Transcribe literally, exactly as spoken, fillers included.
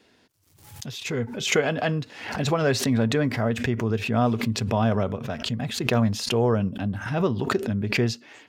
That's true. That's true. And, and and it's one of those things I do encourage people that if you are looking to buy a robot vacuum, actually go in store and, and have a look at them, because